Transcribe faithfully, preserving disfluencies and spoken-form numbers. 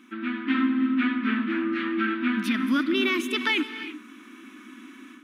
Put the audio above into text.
जब वो अपने रास्ते पर